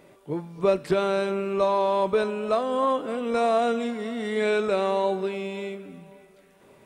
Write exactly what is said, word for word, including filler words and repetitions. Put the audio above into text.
قوة إلا بالله العلي العظيم.